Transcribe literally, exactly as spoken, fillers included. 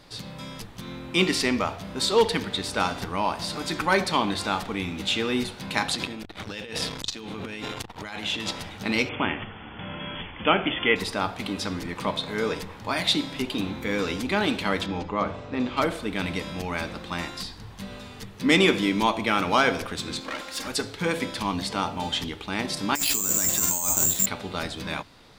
In December, the soil temperature started to rise, so it's a great time to start putting in your chilies, capsicum, lettuce, silver beet, radishes and eggplant. Don't be scared to start picking some of your crops early. By actually picking early, you're going to encourage more growth, then hopefully going to get more out of the plants. Many of you might be going away over the Christmas break, so it's a perfect time to start mulching your plants to make sure that they survive those couple of days without.